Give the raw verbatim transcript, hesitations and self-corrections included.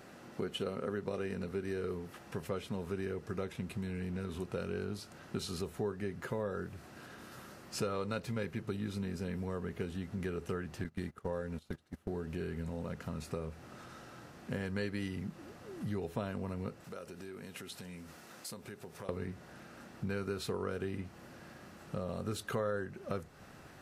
which uh, everybody in the video, professional video production community knows what that is. This is a four gig card. So not too many people using these anymore because you can get a thirty-two gig card and a sixty-four gig and all that kind of stuff. And maybe you'll find what I'm about to do interesting. Some people probably know this already. Uh, this card, I've